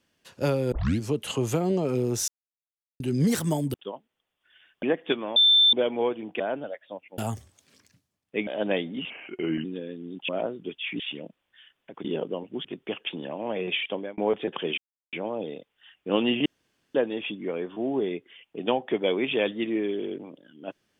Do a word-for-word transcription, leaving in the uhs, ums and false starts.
Euh, votre vin euh, de Mirmande. Exactement. Je suis amoureux d'une canne à l'accent français. Ah. Anaïs, une, une toise de Tuition, à côté dans le Roussillon de Perpignan, et je suis tombé amoureux de cette région, et, et on y vit l'année, figurez-vous, et, et donc, bah oui, j'ai allié le, ma